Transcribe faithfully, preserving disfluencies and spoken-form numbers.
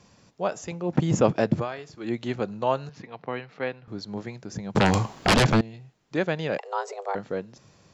What single piece of advice would you give a non-Singaporean friend who's moving to Singapore? Do you have any, do you have any like non-Singaporean friends?